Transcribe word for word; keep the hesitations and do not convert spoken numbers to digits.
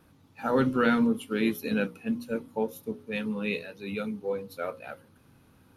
Howard Brown was raised in a Pentecostal family as a young boy in South Africa.